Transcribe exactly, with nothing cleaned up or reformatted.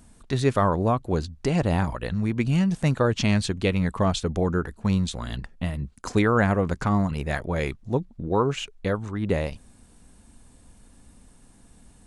as if our luck was dead out, and we began to think our chance of getting across the border to Queensland and clear out of the colony that way looked worse every day.